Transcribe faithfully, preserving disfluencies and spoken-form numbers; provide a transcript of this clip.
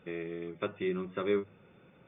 E infatti non sapevo